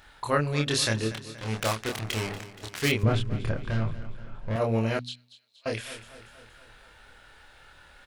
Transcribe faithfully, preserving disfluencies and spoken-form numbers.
Accordingly descended, and the doctor continued, "The tree must be cut down, or I won't answer life."